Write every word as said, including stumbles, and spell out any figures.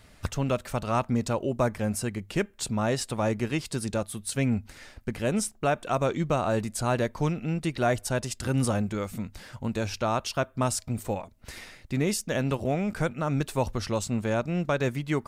achthundert Quadratmeter Obergrenze gekippt, meist weil Gerichte sie dazu zwingen. Begrenzt bleibt aber überall die Zahl der Kunden, die gleichzeitig drin sein dürfen. Und der Staat schreibt Masken vor. Die nächsten Änderungen könnten am Mittwoch beschlossen werden. Bei der Video